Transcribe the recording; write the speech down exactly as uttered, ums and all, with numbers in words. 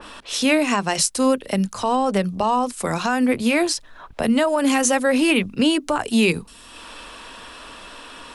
Here have I stood and called and bawled for a hundred years, but no one has ever heeded me but you.